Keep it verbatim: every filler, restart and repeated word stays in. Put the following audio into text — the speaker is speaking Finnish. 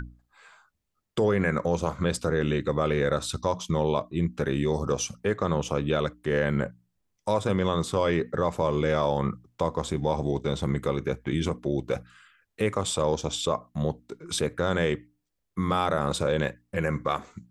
toinen osa Mestarien liigan välierässä kaksi nolla Interin johdos ekan osan jälkeen. A C Milan sai Rafael Leaon takaisin vahvuutensa, mikä oli tietty iso puute ekassa osassa, mutta sekään ei määräänsä en, enempää